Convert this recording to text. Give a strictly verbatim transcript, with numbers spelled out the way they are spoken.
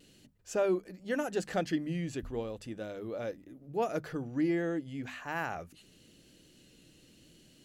So you're not just country music royalty, though. Uh, what a career you have.